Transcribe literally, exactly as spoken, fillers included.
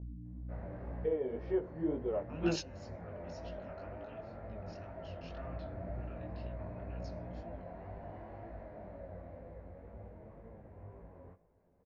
est le chef-lieu de la Knesset.